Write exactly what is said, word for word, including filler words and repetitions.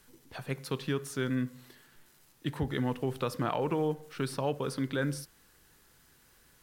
perfekt sortiert sind. Ich gucke immer drauf, dass mein Auto schön sauber ist und glänzt.